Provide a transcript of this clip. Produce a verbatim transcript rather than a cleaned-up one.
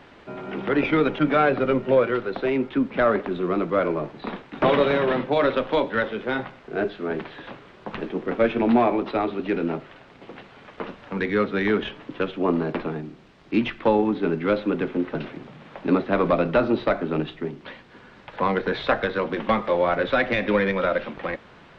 I'm pretty sure the two guys that employed her are the same two characters that run the bridal office. Told her they were importers of folk dressers, huh? That's right. And to a professional model, it sounds legit enough. How many girls do they use? Just one that time. Each pose and a dress from a different country. They must have about a dozen suckers on a string. As long as they're suckers, they'll be bunco artists. I can't do anything without a complaint.